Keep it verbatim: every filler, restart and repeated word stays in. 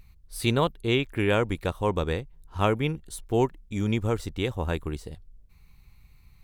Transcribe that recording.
চীনত এই ক্ৰীড়াৰ বিকাশৰ বাবে হাৰবিন স্প'ৰ্ট ইউনিভাৰ্চিটিয়ে সহায় কৰিছে।